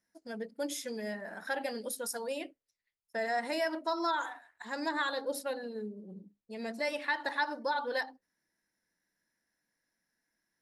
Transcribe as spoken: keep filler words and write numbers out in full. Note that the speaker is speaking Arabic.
ما بتكونش م- خارجة من أسرة سوية، فهي بتطلع همها على الأسرة ال... لما تلاقي حد حابب بعضه، لا.